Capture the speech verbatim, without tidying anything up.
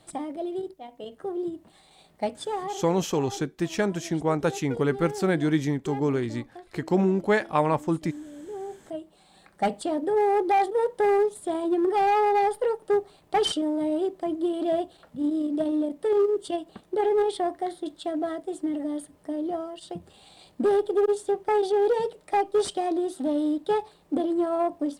Sono solo settecentocinquantacinque le persone di origini togolesi, che comunque ha una foltissima... Bėkit visi pažiūrėkit, ką kiškelis veikia, berniukus